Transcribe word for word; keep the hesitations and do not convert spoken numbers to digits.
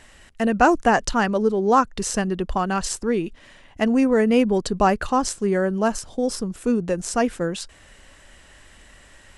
And about that time a little luck descended upon us three, and we were enabled to buy costlier and less wholesome food than Cypher's.